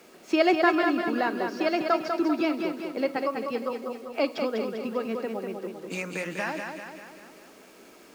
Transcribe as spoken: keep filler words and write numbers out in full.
Si él está manipulando, si él está obstruyendo, él está cometiendo un hecho delictivo en este momento. Y en verdad,